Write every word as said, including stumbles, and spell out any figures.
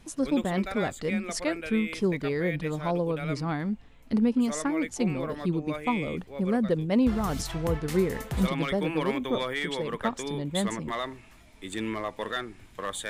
This little band collected, scared through Killdeer into the hollow of his arm, and making a silent signal that he would be followed, he led them many rods toward the rear, into the bed of the little brook which they had crossed in advancing. Izin melaporkan proses